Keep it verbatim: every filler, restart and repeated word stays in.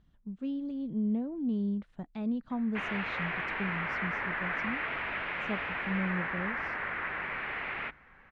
"Really no need for any conversation between us, Miss Libretti," said the familiar voice.